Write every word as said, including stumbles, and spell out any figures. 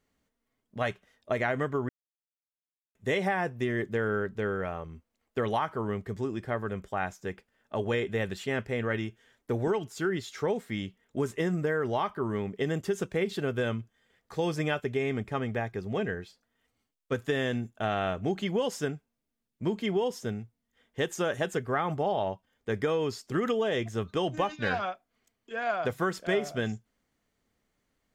Like, like I remember re- they had their their their um their locker room completely covered in plastic. Away, they had the champagne ready. The World Series trophy was in their locker room in anticipation of them closing out the game and coming back as winners. But then uh, Mookie Wilson, Mookie Wilson hits a hits a ground ball that goes through the legs of Bill Buckner, yeah, yeah the first baseman. Yes.